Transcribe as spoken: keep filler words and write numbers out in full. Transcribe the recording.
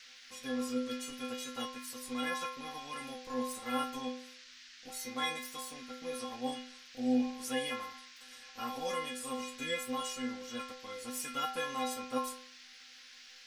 де ви звикли чути та читати в соцмережах, ми говоримо про зраду у сімейних стосунках, ну і загалом у взаєминах. А говоримо, як завжди, з нашою вже такою завсідатою нашим та